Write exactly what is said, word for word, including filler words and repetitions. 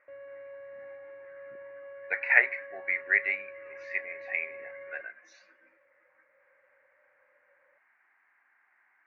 The cake will be ready in seventeen minutes.